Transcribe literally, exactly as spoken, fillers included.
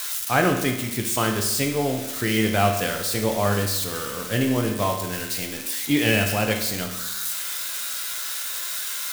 I don't think you could find a single creative out there, a single artist or, or anyone involved in entertainment, in athletics, you know,